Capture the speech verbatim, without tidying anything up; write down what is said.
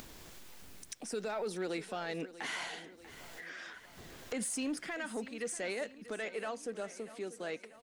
So that was really fun. It seems kind of hokey to say it, but it also also feels like